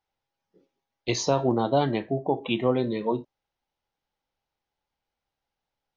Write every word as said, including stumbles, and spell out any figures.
Ezaguna da neguko kirolen egoitza.